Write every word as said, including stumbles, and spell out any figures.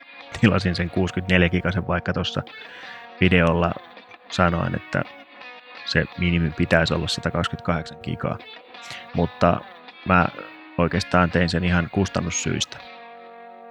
tilasin sen kuusikymmentäneljä gigasen, vaikka tuossa videolla sanoin, että se minimi pitäisi olla sata kaksikymmentäkahdeksan gigaa. Mutta mä oikeastaan tein sen ihan kustannussyistä.